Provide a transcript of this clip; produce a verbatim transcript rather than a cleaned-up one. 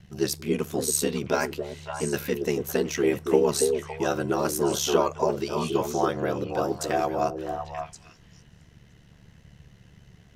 this beautiful city back in the fifteenth century. Of course, you have a nice little shot of the eagle flying around the bell tower.